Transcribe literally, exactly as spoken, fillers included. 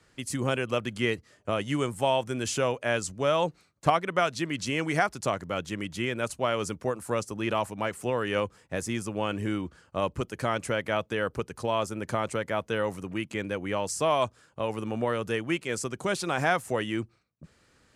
two hundred. Love to get uh, you involved in the show as well. Talking about Jimmy G, and we have to talk about Jimmy G, and that's why it was important for us to lead off with Mike Florio, as he's the one who uh, put the contract out there, put the clause in the contract out there over the weekend that we all saw uh, over the Memorial Day weekend. So the question I have for you,